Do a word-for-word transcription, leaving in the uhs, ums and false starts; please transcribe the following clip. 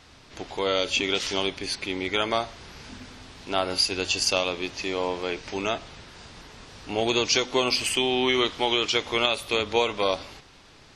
koja će igrati na olimpijskim igrama. Nadam se da će sala biti ovaj, puna. Mogu da očekuju ono što su uvijek mogli da očekuju nas, to je borba